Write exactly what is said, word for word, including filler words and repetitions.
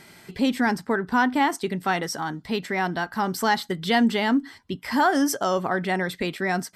Patreon-supported podcast. You can find us on patreon.com slash the Gem Jam. Because of our generous Patreon support,